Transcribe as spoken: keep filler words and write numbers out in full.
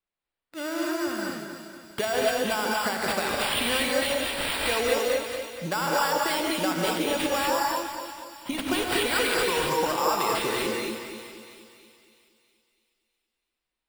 Does not crack a foul. Curious, stoic, not laughing, not making us laugh. He's played serious roles before, obviously.